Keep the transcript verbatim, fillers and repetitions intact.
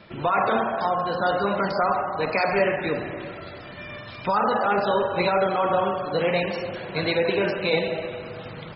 bottom of the circumference of the capillary tube. For that also we have to note down the readings in the vertical scale.